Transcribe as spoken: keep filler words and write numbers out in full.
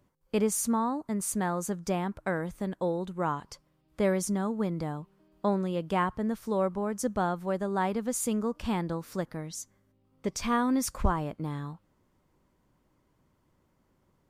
It is small and smells of damp earth and old rot. There is no window, only a gap in the floorboards above where the light of a single candle flickers. The town is quiet now.